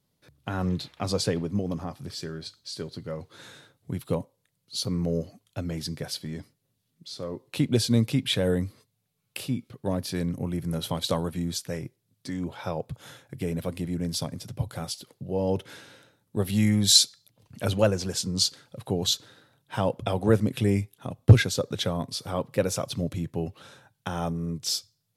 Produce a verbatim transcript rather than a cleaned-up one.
And as I say, with more than half of this series still to go, we've got some more amazing guests for you. So keep listening, keep sharing, keep writing or leaving those five-star reviews. They do help. Again, if I give you an insight into the podcast world, reviews as well as listens, of course, help algorithmically, help push us up the charts, help get us out to more people. And